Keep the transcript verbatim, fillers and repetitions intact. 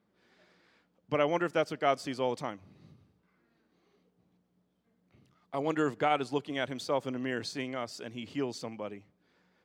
But I wonder if that's what God sees all the time. I wonder if God is looking at himself in a mirror, seeing us, and he heals somebody.